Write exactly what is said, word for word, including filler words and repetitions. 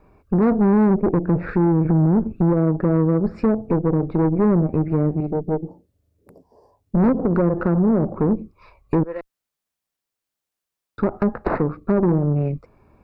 Gavumenti ekafirimu yagaba busya ebiragiro byona ebyabirebere n'okugarukamu okwe ebiragiro Act of Parliament